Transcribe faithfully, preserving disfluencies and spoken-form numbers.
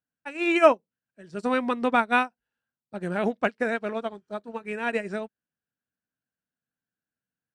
Guillo, el Soso me mandó para acá para que me hagas un parque de pelota con toda tu maquinaria y se